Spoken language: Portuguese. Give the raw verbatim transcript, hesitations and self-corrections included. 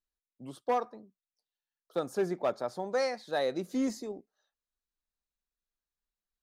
do Sporting. Portanto, seis e quatro já são dez, já é difícil.